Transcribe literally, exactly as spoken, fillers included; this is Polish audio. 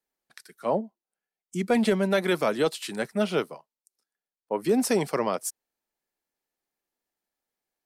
praktyką i będziemy nagrywali odcinek na żywo. Po więcej informacji